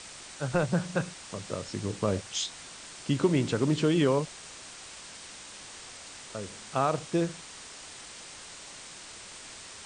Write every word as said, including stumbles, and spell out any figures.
Fantastico, vai. Chi comincia? Comincio io? Vai. Arte,